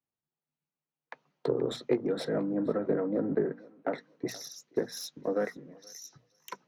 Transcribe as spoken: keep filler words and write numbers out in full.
Todos ellos eran miembros de la Unión de Artistes Modernes.